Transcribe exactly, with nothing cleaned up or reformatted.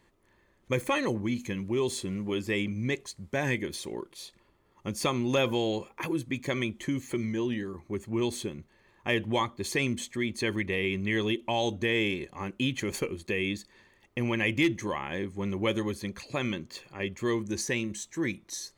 My final week in Wilson was a mixed bag of sorts. On some level, I was becoming too familiar with Wilson. I had walked the same streets every day, nearly all day on each of those days, and when I did drive, when the weather was inclement, I drove the same streets,